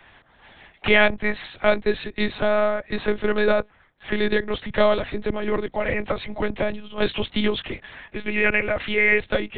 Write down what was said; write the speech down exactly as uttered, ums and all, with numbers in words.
que antes, antes esa, esa enfermedad se le diagnosticaba a la gente mayor de cuarenta, cincuenta años, ¿no? Estos tíos que les vivían en la fiesta y que